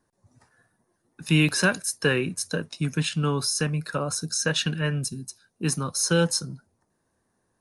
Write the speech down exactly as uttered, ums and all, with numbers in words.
The exact date that the original Semikhah succession ended is not certain.